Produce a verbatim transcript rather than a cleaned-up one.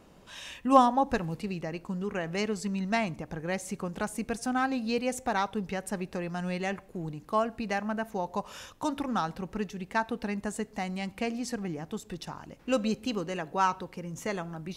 L'uomo, per motivi da ricondurre verosimilmente a pregressi contrasti personali, ieri ha sparato in piazza Vittorio Emanuele alcuni colpi d'arma da fuoco contro un altro pregiudicato trentasettenne, anch'egli sorvegliato speciale. L'obiettivo dell'agguato, che rinsella una bicicletta